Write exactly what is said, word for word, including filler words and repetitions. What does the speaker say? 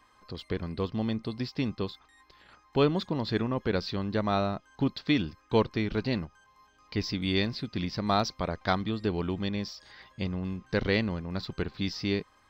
pero en dos momentos distintos, podemos conocer una operación llamada cut fill, corte y relleno, que si bien se utiliza más para cambios de volúmenes en un terreno, en una superficie